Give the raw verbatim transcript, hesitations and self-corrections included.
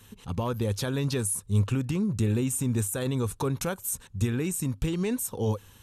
about their challenges, including delays in the signing of contracts, delays in payments, or